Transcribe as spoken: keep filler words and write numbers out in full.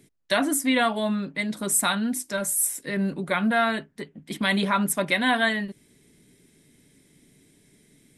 Das ist wiederum interessant, dass in Uganda, ich meine, die haben zwar generell